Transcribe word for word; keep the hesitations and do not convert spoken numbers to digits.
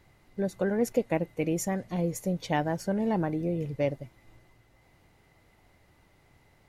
Los colores que caracterizan a esta hinchada son el amarillo y el verde.